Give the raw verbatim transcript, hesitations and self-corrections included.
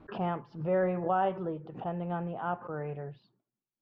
Camps vary widely depending on the operators.